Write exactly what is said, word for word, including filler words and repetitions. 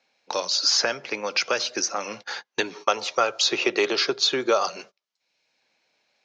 aus Sampling und Sprechgesang nimmt manchmal psychedelische Züge an.